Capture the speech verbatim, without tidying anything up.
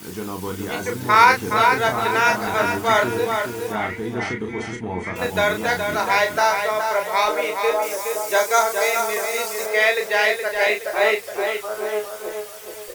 جناب عالی از خاص خاص रचना स्पर्श दर्शक सहायता का प्रभावित जगह के निर्दिष्ट कैल जाय सकैत अछि।